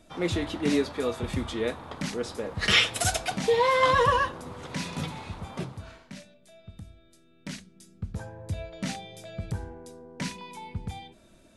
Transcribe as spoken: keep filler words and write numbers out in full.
Make sure you keep your ears peeled for the future, yeah? Respect. Yeah.